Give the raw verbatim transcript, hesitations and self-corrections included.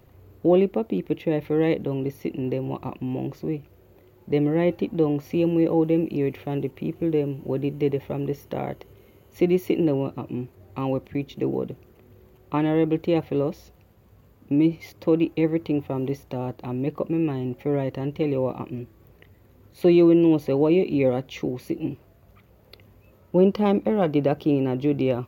Only for people try to write down the sitting them what happen amongst we. Them write it down same way how them hear it from the people them what it did from the start. See the sitting them what happen and we preach the word. Honorable Theophilus, me study everything from the start and make up my mind to write and tell you what happened. So you will know say what you hear are true sitting. When time Herod did a king in Judea,